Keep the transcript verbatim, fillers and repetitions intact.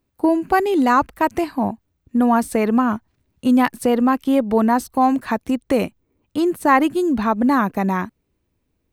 Company ᱞᱟᱵᱷ ᱠᱟᱛᱮᱦᱚᱸ ᱱᱚᱶᱟ ᱥᱮᱨᱢᱟ ᱤᱧᱟᱹᱜ ᱥᱮᱨᱢᱟᱠᱤᱭᱟᱹ ᱵᱳᱱᱟᱥ ᱠᱚᱢ ᱠᱷᱟᱹᱛᱤᱨᱛᱮ ᱤᱧ ᱥᱟᱹᱨᱤᱜᱮᱧ ᱵᱷᱟᱵᱽᱱᱟ ᱟᱠᱟᱱᱟ ᱾